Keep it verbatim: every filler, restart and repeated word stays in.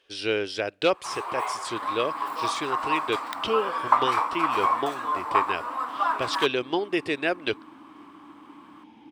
Je, j'adopte cette attitude-là. Je suis en train de tourmenter le monde des ténèbres. Parce que le monde des ténèbres ne